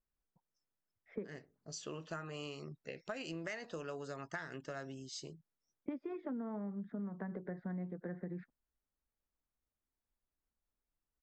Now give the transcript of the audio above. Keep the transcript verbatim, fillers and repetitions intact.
Sì. Eh, assolutamente. Poi in Veneto lo usano tanto la bici. Sì, sì, sono, sono tante persone che preferiscono